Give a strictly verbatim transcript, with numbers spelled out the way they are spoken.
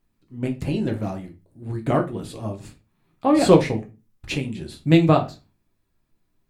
maintain their value regardless of oh, yeah. social changes. Ming bucks.